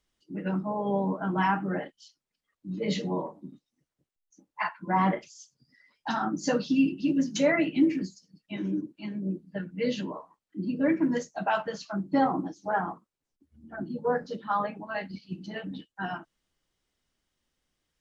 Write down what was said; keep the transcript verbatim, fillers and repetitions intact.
with a whole elaborate visual apparatus. Um, so he, he was very interested in, in the visual. And he learned from this about this from film as well. Um, he worked at Hollywood. He did uh,